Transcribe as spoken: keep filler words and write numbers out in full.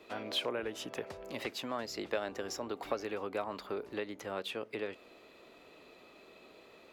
sur la laïcité. Effectivement, et c'est hyper intéressant de croiser les regards entre la littérature et la